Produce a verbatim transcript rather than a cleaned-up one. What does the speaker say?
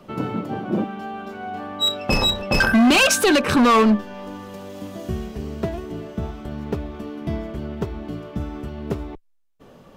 Meesterlijk gewoon!